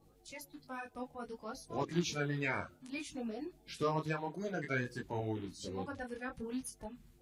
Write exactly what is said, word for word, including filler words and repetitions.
Чисто твоя топлая коса. Отлично меня. Отлично мен. Что вот я могу иногда идти по улице? Могу да вървя по улицата.